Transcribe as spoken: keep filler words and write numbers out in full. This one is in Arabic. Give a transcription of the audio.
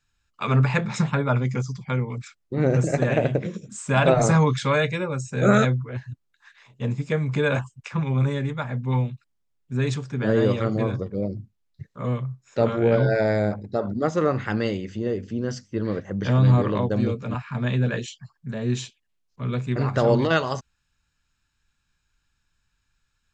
انا بحب حسن حبيب على فكره، صوته حلو برضه. بس يعني، بس عارف اه. مسهوك شويه كده، بس بحبه يعني. يعني في كام كده كام اغنيه ليه بحبهم، زي شفت ايوه بعينيا فاهم وكده. قصدك اه. اه طب و فيعني. طب مثلا حماقي، في في ناس كتير ما بتحبش يا حماقي، بيقول لك نهار دمه ابيض، انا تقيل. حماقي ده العيش، العيش. اقول لك ايه، انت بعشقه والله جدا. العظيم